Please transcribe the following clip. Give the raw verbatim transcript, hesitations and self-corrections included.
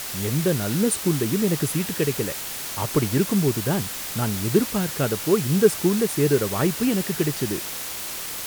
எந்த நல்ல ஸ்கூல்லயும் எனக்கு சீட்டு கிடைக்கல. அப்படி இருக்கும்போது தான் நான் எதிர்பார்க்காதப்போ இந்த ஸ்கூல்ல சேருற வாய்ப்பு எனக்கு கிடைச்சது.